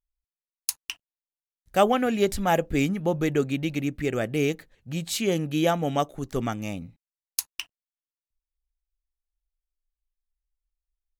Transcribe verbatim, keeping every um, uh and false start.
Kawuono liet mar piny bobedo gi digri piero adek gi chieng' gi yamo makutho mang'eny.